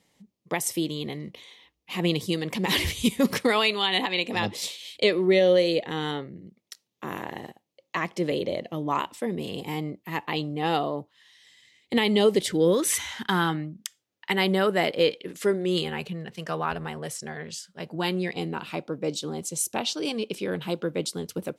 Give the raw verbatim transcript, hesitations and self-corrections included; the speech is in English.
breastfeeding and having a human come out of you, growing one and having it come out, it really um, uh, activated a lot for me. And I, I know, and I know the tools, um, and I know that it, for me, and I can think a lot of my listeners, like when you're in that hypervigilance, especially in, if you're in hypervigilance with a